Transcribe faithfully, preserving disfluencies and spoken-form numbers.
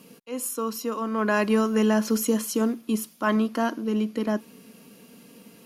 Es socio honorario de la Asociación Hispánica de Literatura.